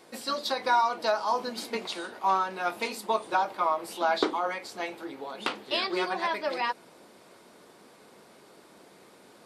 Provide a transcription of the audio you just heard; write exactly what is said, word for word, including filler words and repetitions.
Still check out uh, Alden's picture on uh, facebook dot com slash R X nine three one. And we, we have, an have the wrap.